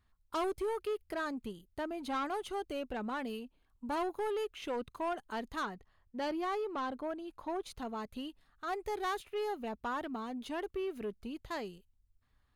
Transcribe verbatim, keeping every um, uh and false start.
ઔદ્યોગિક ક્રાંતિ, તમે જાણો છો તે પ્રમાણે, ભૌગોલિક શોધખોળ અર્થાત્ દરિયાઈ માર્ગોની ખોજ થવાથી આંતરરાષ્ટ્રીય વેપારમાં ઝડપી વૃદ્ધિ થઈ.